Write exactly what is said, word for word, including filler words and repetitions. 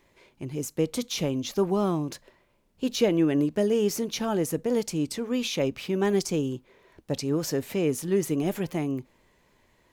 In his bid to change the world, he genuinely believes in Charlie's ability to reshape humanity, but he also fears losing everything.